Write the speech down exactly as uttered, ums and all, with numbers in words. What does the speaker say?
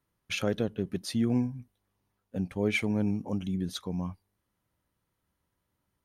Gescheiterte Beziehungen, Enttäuschungen und Liebeskummer.